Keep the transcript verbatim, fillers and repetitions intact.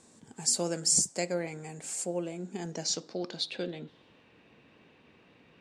I saw them staggering and falling, and their supporters turning.